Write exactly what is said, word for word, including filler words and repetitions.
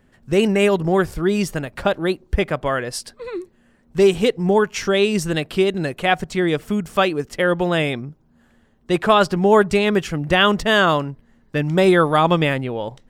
They nailed more threes than a cut-rate pickup artist. They hit more trays than a kid in a cafeteria food fight with terrible aim. They caused more damage from downtown than Mayor Rahm Emanuel.